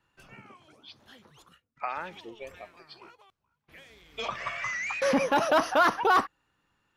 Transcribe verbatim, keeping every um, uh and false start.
Ah, ich denke einfach.